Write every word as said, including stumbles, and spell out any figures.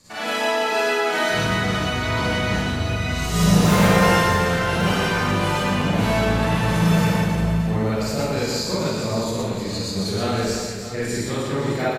Buenas tardes, comenzamos con noticias nacionales. El ciclón tropical